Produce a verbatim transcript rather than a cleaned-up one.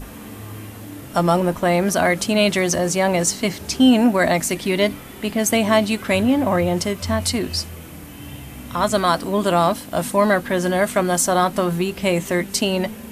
Among the claims are teenagers as young as fifteen were executed because they had Ukrainian-oriented tattoos. Azamat Uldurov, a former prisoner from the Saratov V K thirteen,